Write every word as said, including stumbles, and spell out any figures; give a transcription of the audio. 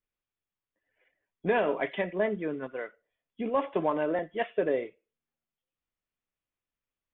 No, I can't lend you another. You lost the one I lent yesterday.